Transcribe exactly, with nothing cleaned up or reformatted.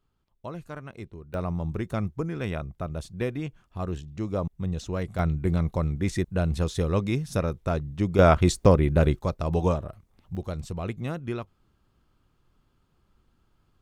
Oleh karena itu, dalam memberikan penilaian, Tandas Dedi harus juga menyesuaikan dengan kondisi dan sosiologi serta juga histori dari Kota Bogor. Bukan sebaliknya dilakukan.